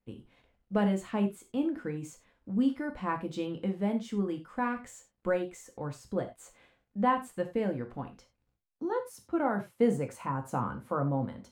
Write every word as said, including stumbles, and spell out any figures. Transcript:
But as heights increase, weaker packaging eventually cracks, breaks, or splits. That's the failure point. Let's put our physics hats on for a moment.